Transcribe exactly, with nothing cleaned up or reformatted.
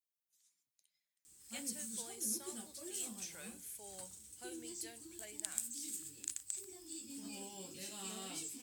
Ghetto Boys sampled the intro for Homie Don't Play That. 어, 내가